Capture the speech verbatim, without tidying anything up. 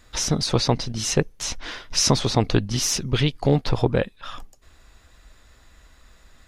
soixante-dix-sept cent soixante-dix Brie-Comte-Robert